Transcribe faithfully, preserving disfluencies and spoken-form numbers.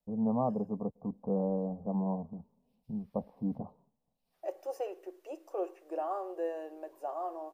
Per mia madre soprattutto è, diciamo, impazzita. E tu sei il più piccolo, il più grande, il mezzano?